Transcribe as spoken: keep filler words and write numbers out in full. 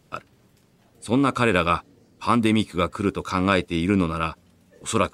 ある。そんな彼らがパンデミックが来ると考えているのなら、おそらく